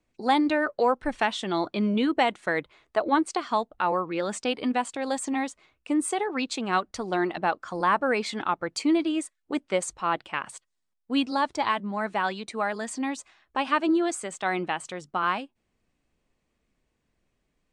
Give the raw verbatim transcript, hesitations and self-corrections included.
lender, or professional in New Bedford that wants to help our real estate investor listeners, consider reaching out to learn about collaboration opportunities with this podcast. We'd love to add more value to our listeners by having you assist our investors by